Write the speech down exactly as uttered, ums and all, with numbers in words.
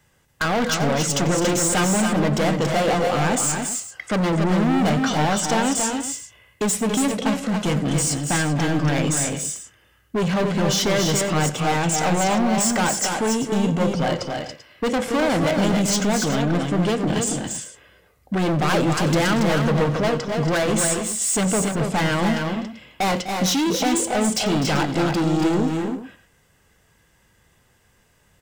Our choice to release someone from a debt that they owe us, from a wound they caused us, is the gift of forgiveness found in grace. We hope you'll share this podcast along with Scott's free e-booklet with a friend that may be struggling with forgiveness. We invite you to download the booklet, Grace, Simple Profound, at G S O T dot E D U